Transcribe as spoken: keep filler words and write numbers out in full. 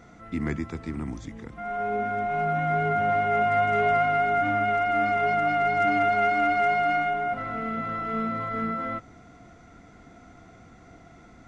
i meditativna muzika.